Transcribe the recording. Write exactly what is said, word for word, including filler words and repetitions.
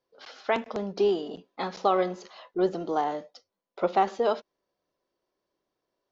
Franklin D. and Florence Rosenblatt, Professor of